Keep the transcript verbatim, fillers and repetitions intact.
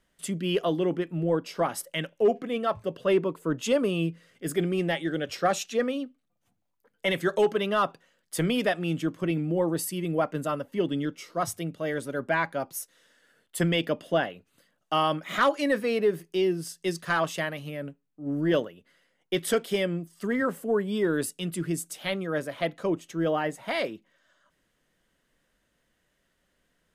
to be a little bit more trust. And opening up the playbook for Jimmy is going to mean that you're going to trust Jimmy. And if you're opening up, to me, that means you're putting more receiving weapons on the field and you're trusting players that are backups to make a play. Um, how innovative is, is Kyle Shanahan really? It took him three or four years into his tenure as a head coach to realize, hey,